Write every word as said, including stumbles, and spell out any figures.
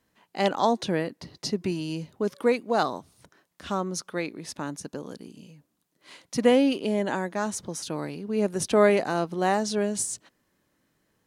and alter it to be, with great wealth comes great responsibility. Today in our gospel story, we have the story of Lazarus